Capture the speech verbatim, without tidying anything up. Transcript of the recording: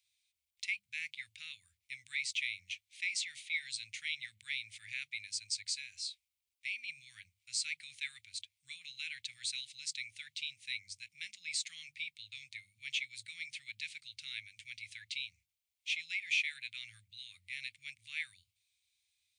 Take back your power, embrace change, face your fears and train your brain for happiness and success. Amy Morin, a psychotherapist, wrote a letter to herself listing thirteen things that mentally strong people don't do when she was going through a difficult time in twenty thirteen. She later shared it on her blog and it went viral.